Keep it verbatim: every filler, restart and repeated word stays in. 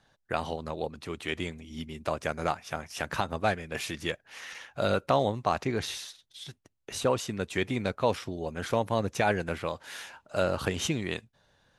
然后呢，我们就决定移民到加拿大，想想看看外面的世界。呃，当我们把这个消息呢决定呢告诉我们双方的家人的时候，呃，很幸运，